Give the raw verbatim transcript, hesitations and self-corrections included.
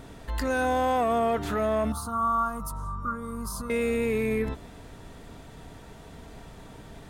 cloud from sight received.